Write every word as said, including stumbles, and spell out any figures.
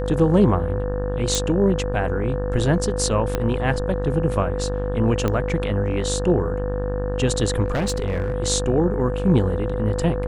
To the laymind, a storage battery presents itself in the aspect of a device in which electric energy is stored, just as compressed air is stored or accumulated in a tank.